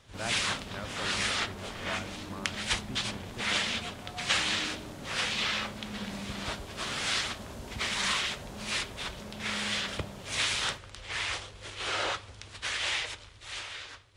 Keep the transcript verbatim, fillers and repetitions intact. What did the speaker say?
That now starting to my speaking of different.